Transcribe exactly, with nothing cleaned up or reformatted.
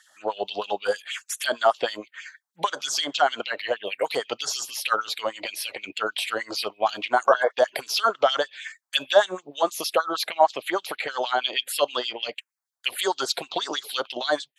rolled a little bit. It's ten nothing. But at the same time, in the back of your head, you're like, okay, but this is the starters going against second and third strings of the line. You're not really that concerned about it. And then once the starters come off the field for Carolina, it's suddenly like the field is completely flipped. The line's